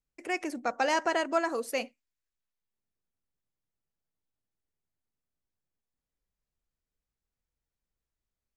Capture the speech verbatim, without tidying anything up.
¿Usted cree que su papá le va a parar bolas a usted?